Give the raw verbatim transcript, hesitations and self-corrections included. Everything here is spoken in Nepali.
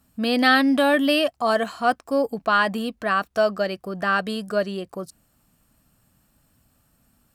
मेनान्डरले अर्हतको उपाधि प्राप्त गरेको दावी गरिएको छ।